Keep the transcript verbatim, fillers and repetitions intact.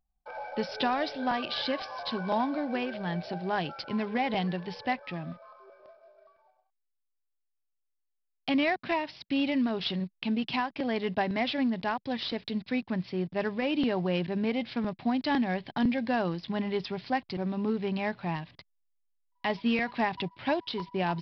The star's light shifts to longer wavelengths of light in the red end of the spectrum. An aircraft's speed and motion can be calculated by measuring the Doppler shift in frequency that a radio wave emitted from a point on Earth undergoes when it is reflected from a moving aircraft. As the aircraft approaches the observation,